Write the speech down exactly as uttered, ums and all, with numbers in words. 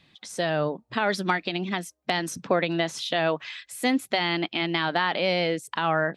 So Powers of Marketing has been supporting this show since then. And now that is our